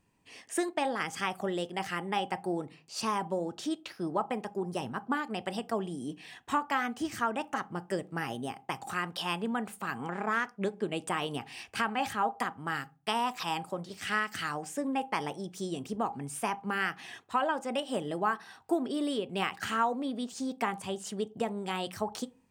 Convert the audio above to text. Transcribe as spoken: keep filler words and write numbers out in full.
ซึ่งเป็นหลานชายคนเล็กนะคะในตระกูลแชโบที่ถือว่าเป็นตระกูลใหญ่มากๆในประเทศเกาหลีพอการที่เขาได้กลับมาเกิดใหม่เนี่ยแต่ความแค้นที่มันฝังรากลึกอยู่ในใจเนี่ยทำให้เขากลับมาแก้แค้นคนที่ฆ่าเขาซึ่งในแต่ละ อี พี อย่างที่บอกมันแซ่บมากเพราะเราจะได้เห็นเลยว่ากลุ่มอีลิทเนี่ยเขามีวิธีการใช้ชีวิตยังไงเขาคิด